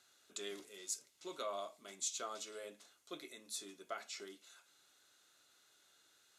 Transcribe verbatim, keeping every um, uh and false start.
do is plug our mains charger in, plug it into the battery.